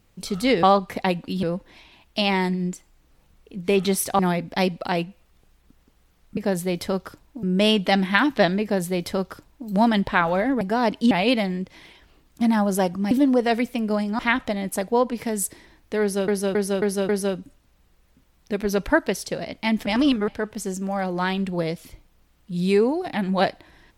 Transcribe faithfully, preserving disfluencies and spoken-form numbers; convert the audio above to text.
to do. All I you, and they just, you know, I, I, I, because they took, made them happen because they took woman power, right? God, right? And, and I was like, my, even with everything going on, happen. And it's like, well, because there was a, there's a, there's a, there's a, there's a, there was a purpose to it. And for me, your purpose is more aligned with you and what